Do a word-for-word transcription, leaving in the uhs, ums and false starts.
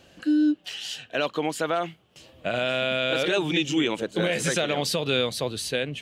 Alors comment ça va euh, Parce que là vous venez de jouer en fait. Ouais, c'est ça, ça là on sort, de, on sort de scène.